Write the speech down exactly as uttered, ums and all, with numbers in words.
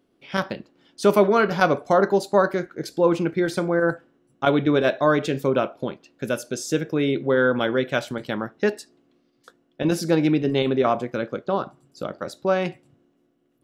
happened. So if I wanted to have a particle spark explosion appear somewhere, I would do it at rhinfo.point, because that's specifically where my raycast from my camera hit. And this is going to give me the name of the object that I clicked on. So I press play.